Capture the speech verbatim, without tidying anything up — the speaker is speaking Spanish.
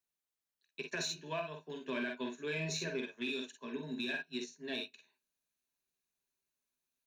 Está situado junto a la confluencia de los ríos Columbia y Snake.